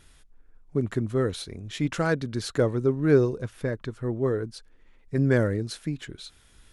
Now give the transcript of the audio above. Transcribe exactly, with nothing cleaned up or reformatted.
When conversing, she tried to discover the real effect of her words in Marian's features.